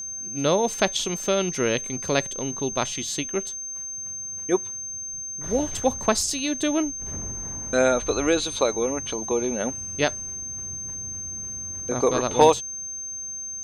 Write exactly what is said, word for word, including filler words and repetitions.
No, fetch some Fern Drake and collect Uncle Bashy's secret. Nope. What? What quests are you doing? Uh, I've got the Razor Flag one, which I'll go do now. Yep. I've, I've got, got report